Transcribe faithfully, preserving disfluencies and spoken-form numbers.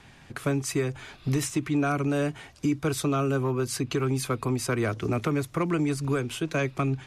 konsekwencje dyscyplinarne i personalne wobec kierownictwa komisariatu. Natomiast problem jest głębszy, tak jak pan